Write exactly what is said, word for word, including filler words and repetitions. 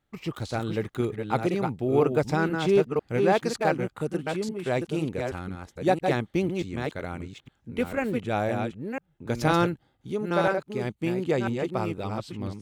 چھُ کھسان لڑکہٕ اگر یِم بور گژھان چھِ رِلیکس کرنہٕ خٲطرٕ چھِ یِم ٹریکنگ گژھان یا کیمپنگ چھِ یِم کران ڈفرنٹ جاین گژھان یِم کران کیمپنگ یا ییٚتہِ پہلگامس منٛز